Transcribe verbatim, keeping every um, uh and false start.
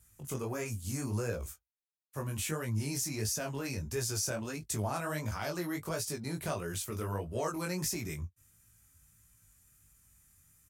for the way you live. From ensuring easy assembly and disassembly to honoring highly requested new colors for their award-winning seating,